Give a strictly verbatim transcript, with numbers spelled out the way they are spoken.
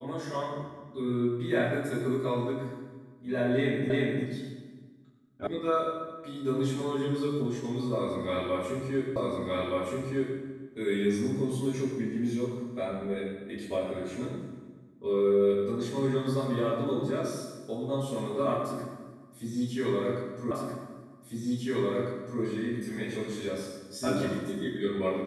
Ama şu an e, bir yerde takılı kaldık. İlerleyemedik. Bunu da bir danışman hocamızla konuşmamız lazım galiba. Çünkü lazım galiba. Çünkü e, yazılım konusunda çok bilgimiz yok. Ben ve ekip arkadaşımın. E, danışman hocamızdan bir yardım alacağız. Ondan sonra da artık fiziki olarak artık fiziki olarak projeyi bitirmeye çalışacağız. Sizin bitti diye biliyorum bu arada.